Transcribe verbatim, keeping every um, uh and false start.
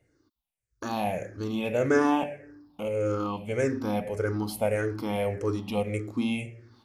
Eh, venire da me, eh, ovviamente potremmo stare anche un po' di giorni qui,